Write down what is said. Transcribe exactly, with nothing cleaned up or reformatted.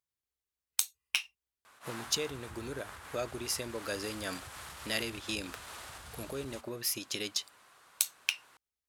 Omuceeri nigunura waguriisa emboga z'enyama nari ebihimba kwonka oine kuba obisiikire gye.